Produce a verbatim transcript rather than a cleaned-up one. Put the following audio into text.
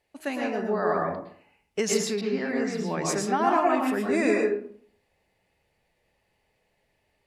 thing in the world is, is to hear his voice, and not only for you,